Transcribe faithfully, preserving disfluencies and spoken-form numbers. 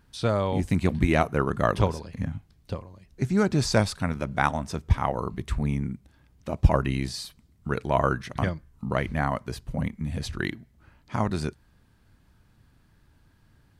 So you think you'll be out there regardless? Totally. Yeah. Totally. If you had to assess kind of the balance of power between the parties writ large on, yeah. right now at this point in history, how does it?